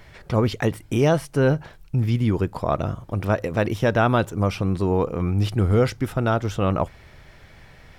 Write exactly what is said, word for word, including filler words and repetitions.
glaube ich, als erste einen Videorekorder. Und weil, weil ich ja damals immer schon so ähm, nicht nur hörspielfanatisch, sondern auch